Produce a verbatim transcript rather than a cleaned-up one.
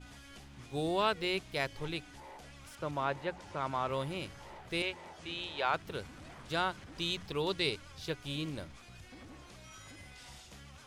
गोवा दे Catholic समाजक समारोहें ते तीयात्र जां तीत्रो दे शकीन न।